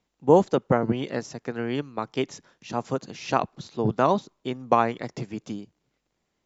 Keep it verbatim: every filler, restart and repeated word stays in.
Both the primary and secondary markets suffered sharp slowdowns in buying activity.